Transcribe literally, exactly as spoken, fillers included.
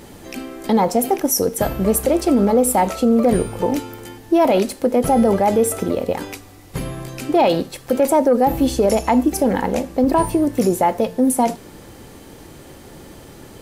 În această căsuță veți trece numele sarcinii de lucru, iar aici puteți adăuga descrierea. De aici puteți adăuga fișiere adiționale pentru a fi utilizate în sarcină.